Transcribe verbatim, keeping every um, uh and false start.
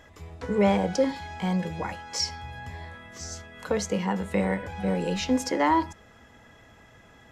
red, and white. Of course, they have var variations to that.